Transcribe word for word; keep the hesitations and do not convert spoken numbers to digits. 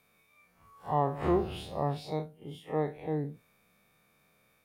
Our troops are set to strike heavy.